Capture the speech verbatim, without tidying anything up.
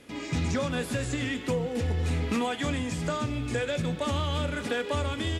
Yo necesito, no hay un instante de tu parte para mí.